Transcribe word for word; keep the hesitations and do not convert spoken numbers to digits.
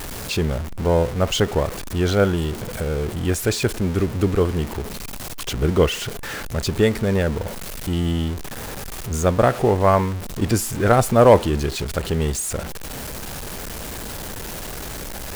Bo na przykład, jeżeli y, jesteście w tym dru- Dubrowniku, czy Bydgoszczy, macie piękne niebo i zabrakło wam, i to jest raz na rok jedziecie w takie miejsce,